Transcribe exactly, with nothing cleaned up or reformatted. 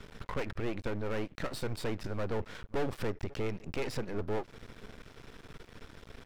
quick break down the right, cuts inside to the middle, ball fed to Kent, gets into the box.